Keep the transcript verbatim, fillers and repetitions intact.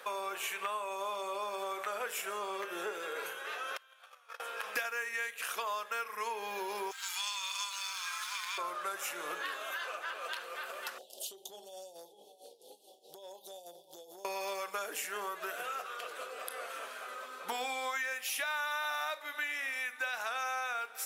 آشنا نشده در یک خانه رو نشده چه کنم با غم دوا نشده بوی شب میدهد